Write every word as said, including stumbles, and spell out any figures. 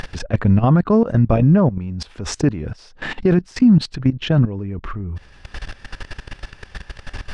is economical and by no means fastidious, yet it seems to be generally approved.